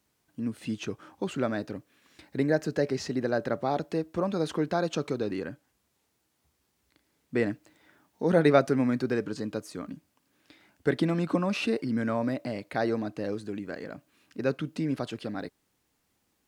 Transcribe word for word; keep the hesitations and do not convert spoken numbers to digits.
in ufficio o sulla metro. Ringrazio te che sei lì dall'altra parte, pronto ad ascoltare ciò che ho da dire. Bene, ora è arrivato il momento delle presentazioni. Per chi non mi conosce, il mio nome è Caio Mateus de Oliveira e da tutti mi faccio chiamare